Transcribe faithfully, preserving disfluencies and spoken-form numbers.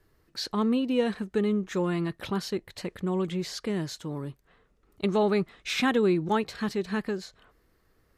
Our media have been enjoying a classic technology scare story, involving shadowy white-hatted hackers,